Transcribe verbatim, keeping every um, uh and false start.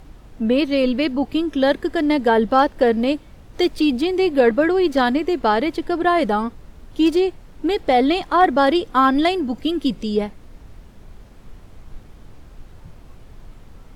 में railway booking clerk कन्नै गल्ल-बात करने ते चीजें दे गड़बड़ होई जाने दे बारे च घबराए दा आं की जे में पैह्लें हर बारी आनलाइन बुकिंग कीती ऐ।